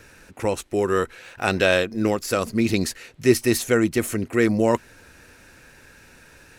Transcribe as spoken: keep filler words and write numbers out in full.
cross-border and uh, north-south meetings, this this very different Graham Walker